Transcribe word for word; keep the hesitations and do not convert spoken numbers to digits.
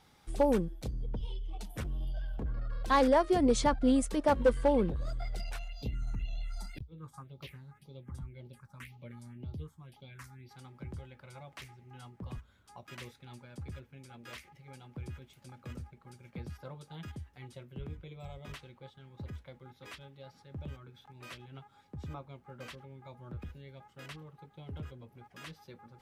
Phone. I love you Nisha, please pick up the phone. दोस्तों तो कहते हैं को तो बड़े होंगे तो कहते हैं बड़े हैं दोस्तों आज का निशा नाम का इंट्रो लेकर अगर आपके नाम का आपके दोस्त के नाम का आपके गर्लफ्रेंड के नाम का किसी के नाम का इंट्रो चाहिए तो मैं कमेंट में कमेंट करके ज़रूर बताएं। एंड चैनल पे जो भी पहली बार आ रहा है उनसे रिक्वेस्ट है वो सब्सक्राइब कर सब्सक्राइब या से बेल नोटिफिकेशन कर लेना जिसमें आपका अपलोड अपलोड का नोटिफिकेशन आप कर सकते हो एंटर कर अपने फोन में सेव कर सकते हो।